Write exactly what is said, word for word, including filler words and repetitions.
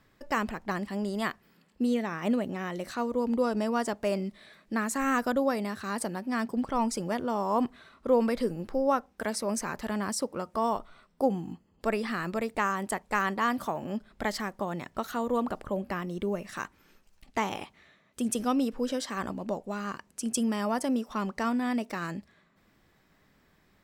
การผลักดันครั้งนี้เนี่ยมีหลายหน่วยงานเลยเข้าร่วมด้วยไม่ว่าจะเป็น NASA ก็ด้วยนะคะสำนักงานคุ้มครองสิ่งแวดล้อมรวมไปถึงพวกกระทรวงสาธารณสุขแล้วก็กลุ่มบริหารบริการจัดการด้านของประชากรเนี่ยก็เข้าร่วมกับโครงการนี้ด้วยค่ะแต่จริงๆก็มีผู้เชี่ยวชาญออกมาบอกว่าจริงๆแม้ว่าจะมีความก้าวหน้าในการ